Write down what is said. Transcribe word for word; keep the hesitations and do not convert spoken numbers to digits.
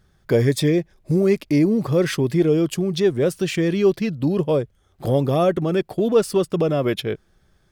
કહે છે, હું એક એવું ઘર શોધી રહ્યો છું જે વ્યસ્ત શેરીઓથી દૂર હોય. ઘોંઘાટ મને ખૂબ અસ્વસ્થ બનાવે છે.